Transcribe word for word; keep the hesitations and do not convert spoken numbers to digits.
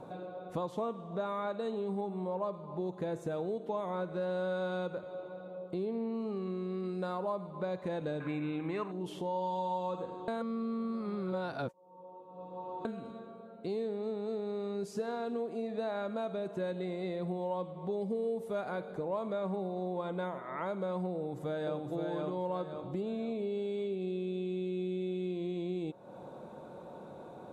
فصب عليهم ربك سوط عذاب إن ربك لبالمرصاد أما أفعل الإنسان إذا ما ابتليه ربه فأكرمه ونعمه فيقول ربي